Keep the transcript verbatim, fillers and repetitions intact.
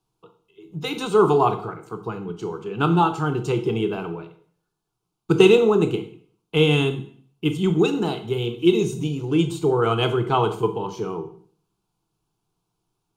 they deserve a lot of credit for playing with Georgia, and I'm not trying to take any of that away. But they didn't win the game. And if you win that game, it is the lead story on every college football show